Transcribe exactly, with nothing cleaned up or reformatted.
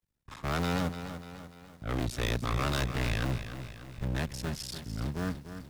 Hana, how do we say it? Hana Dan connects us, remember?